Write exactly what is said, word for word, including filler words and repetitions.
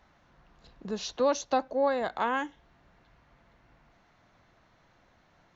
да что ж такое а